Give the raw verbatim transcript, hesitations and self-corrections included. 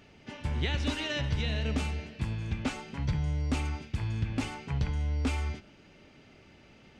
Iazurile fierb.